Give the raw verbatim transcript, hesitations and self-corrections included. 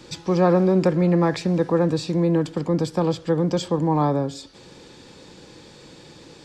Disposaren d'un termini màxim de quaranta-cinc minuts per contestar les preguntes formulades.